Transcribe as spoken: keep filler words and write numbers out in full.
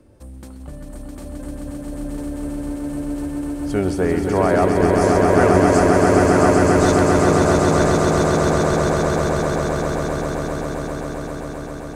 As soon as they dry up,